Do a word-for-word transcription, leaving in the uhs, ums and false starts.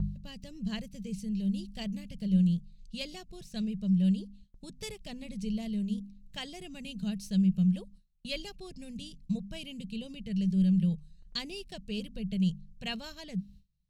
జలపాతం భారతదేశంలోని కర్ణాటకలోని యెల్లాపూర్ సమీపంలోని ఉత్తర కన్నడ జిల్లాలోని కల్లరమనే ఘాట్ సమీపంలో యెల్లాపూర్ నుండి ముప్పై రెండు కిలోమీటర్ల దూరంలో అనేక పేరుపెట్టని ప్రవాహాల